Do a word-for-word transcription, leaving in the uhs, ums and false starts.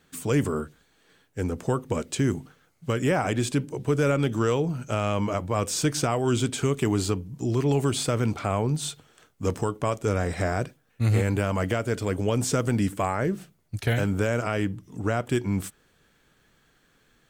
flavor in the pork butt too. But yeah, I just did put that on the grill. Um, about six hours it took. It was a little over seven pounds, the pork butt that I had. Mm-hmm. And um, I got that to like one seventy-five. Okay. And then I wrapped it in